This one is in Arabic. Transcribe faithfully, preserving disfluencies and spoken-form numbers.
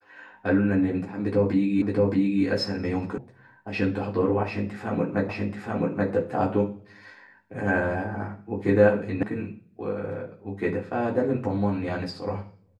قالوا لنا ان الامتحان بتاعه بيجي بتاعه بيجي اسهل ما يمكن، عشان تحضروا، عشان تفهموا الماده عشان تفهموا الماده بتاعته. آه وكده، إن- ممكن و- وكده، فده اللي مطمني يعني الصراحه.